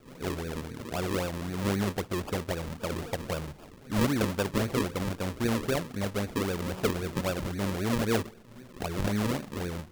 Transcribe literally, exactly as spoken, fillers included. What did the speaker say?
eh, algo muy, muy perjudicial para, para los cercanos. Y la interferencia de tomar conciencia, no pensé la mejor de tomar opinión de hombre, alguna eh,